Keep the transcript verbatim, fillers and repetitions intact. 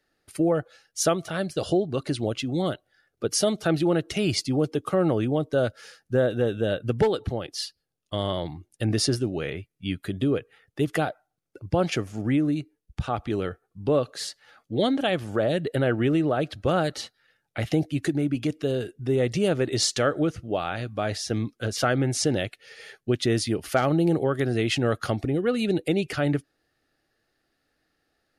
before, sometimes the whole book is what you want, but sometimes you want a taste, you want the kernel, you want the the the the, the bullet points, um, and this is the way you could do it. They've got a bunch of really popular books. One that I've read and I really liked, but I think you could maybe get the the idea of it, is Start With Why by some, uh, Simon Sinek, which is, you know, founding an organization or a company, or really even any kind of